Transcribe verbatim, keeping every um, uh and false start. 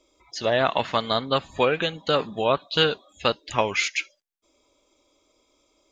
zweier aufeinander folgender Worte vertauscht.